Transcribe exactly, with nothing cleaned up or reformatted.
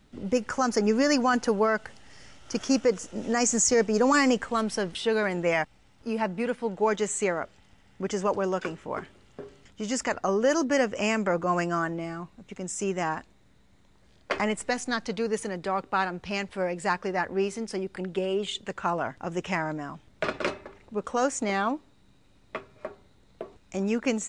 big clumps, and you really want to work to keep it nice and syrupy. You don't want any clumps of sugar in there. You have beautiful, gorgeous syrup, which is what we're looking for. You just got a little bit of amber going on now, if you can see that. And it's best not to do this in a dark bottom pan for exactly that reason, so you can gauge the color of the caramel. We're close now. And you can